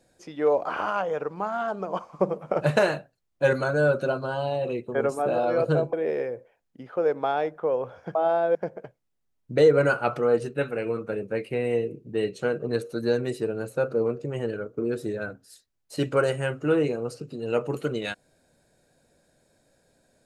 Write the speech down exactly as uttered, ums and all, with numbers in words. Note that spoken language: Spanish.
Y yo, ah, hermano. Hermano de otra madre, ¿cómo Hermano de otra estamos? madre, hijo de Michael. Madre. Ve, bueno, aprovecho y te pregunto, ahorita que de hecho en estos días me hicieron esta pregunta y me generó curiosidad. Si, por ejemplo, digamos que tienes la oportunidad